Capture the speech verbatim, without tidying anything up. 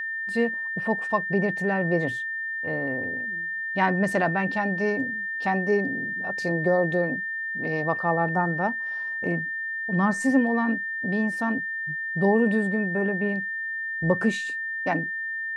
ufak ufak belirtiler verir. Ee, Yani mesela ben kendi kendi atıyorum gördüğüm e, vakalardan da e, narsizm olan bir insan doğru düzgün böyle bir bakış, yani